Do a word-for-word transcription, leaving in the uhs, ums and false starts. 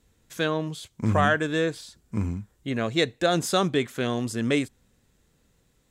films mm-hmm. prior to this. Mm-hmm. You know, he had done some big films and made